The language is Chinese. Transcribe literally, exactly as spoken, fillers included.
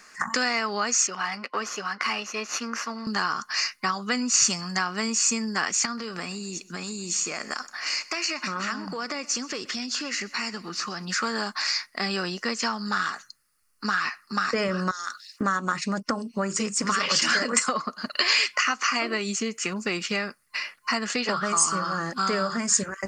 对，我喜欢我喜欢看一些轻松的，然后温情的、温馨的，相对文艺文艺一些的。但是韩国的警匪片确实拍的不错。你说的，呃，有一个叫马马马对马马马什么东，我已经记不住了。什么东，他拍的一些警匪片拍的非常好、啊。我很喜欢，啊、对我很喜欢